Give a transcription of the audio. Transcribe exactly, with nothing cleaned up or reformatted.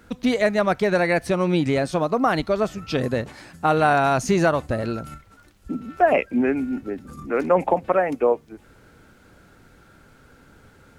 tutti e andiamo a chiedere a Graziano Milia, insomma, domani cosa succede al Caesar Hotel? Beh, n- n- non comprendo.